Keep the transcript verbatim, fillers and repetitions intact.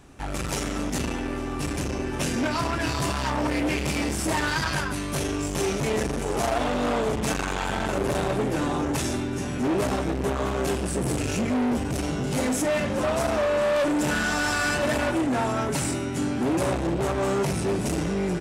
No, no, we need time. Singing all my loving arms, loving arms of you. Yes, and all my loving arms, loving arms of you.